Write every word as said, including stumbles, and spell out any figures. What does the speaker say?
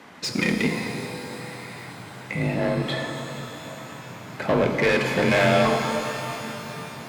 maybe, and call it good for now.